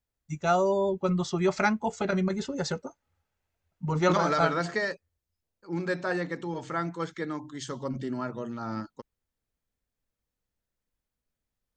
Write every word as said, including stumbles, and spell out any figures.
indicado cuando subió Franco fue la misma que subía, ¿cierto? Volvió al No, la radar. verdad es que un detalle que tuvo Franco es que no quiso continuar con la,